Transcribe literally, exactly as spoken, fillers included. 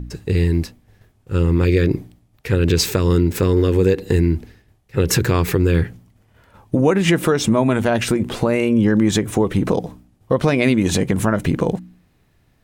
and um, I kind of just fell in fell in love with it and kind of took off from there. What is your first moment of actually playing your music for people, or playing any music in front of people?